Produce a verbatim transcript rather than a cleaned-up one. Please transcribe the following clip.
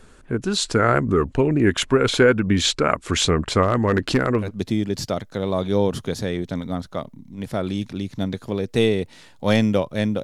At this time, the Pony Express had to be stopped for some time on account of... Ett betydligt starkare lag i år skulle jag säga, utan ganska ungefär lik, liknande kvalitet och ändå, ändå,